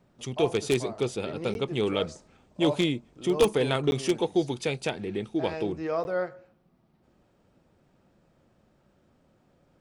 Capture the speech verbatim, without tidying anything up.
Chúng tôi phải xây dựng cơ sở hạ tầng gấp nhiều lần. Nhiều khi, chúng tôi phải làm đường xuyên qua khu vực trang trại để đến khu bảo tồn.